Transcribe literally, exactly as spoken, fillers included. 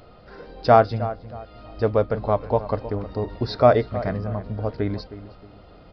charging जब weapon को आप कॉक करते हो तो उसका एक मैकेनिज्म आपको बहुत रियलिस्टिक